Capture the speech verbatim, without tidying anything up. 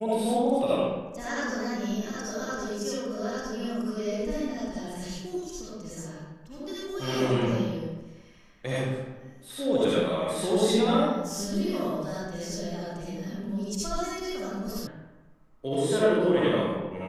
ほんとそう思ったの。じゃあ、あと何あと、あといちおく、あとにおくでやりたいんだったらさ、飛行機取ってさ、飛んでこいよっていう。え、そうじゃない。そうしないするよ。だってそれだって、もういちパーセント以下残す。おっしゃる通りだ。